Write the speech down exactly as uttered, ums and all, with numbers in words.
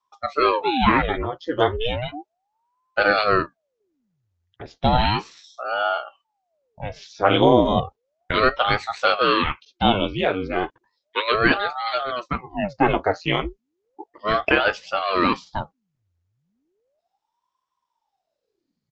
El día y la noche van bien. Esto es... es algo que tal vez sucede todos los días, o sea, en esta ocasión, ¿qué ha sucedido esto?